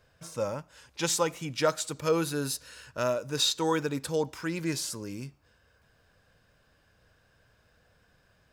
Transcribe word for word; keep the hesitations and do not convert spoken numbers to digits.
just like he juxtaposes uh, this story that he told previously